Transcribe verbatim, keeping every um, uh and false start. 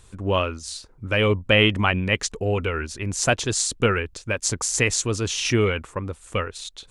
It was. They obeyed my next orders in such a spirit that success was assured from the first.